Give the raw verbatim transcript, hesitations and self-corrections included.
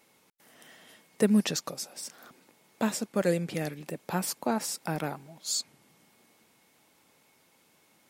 De muchas cosas. Pasa por limpiar de Pascuas a Ramos.